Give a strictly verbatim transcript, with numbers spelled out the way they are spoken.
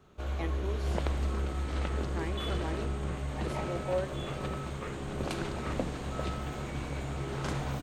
And who's crying for money at a school board?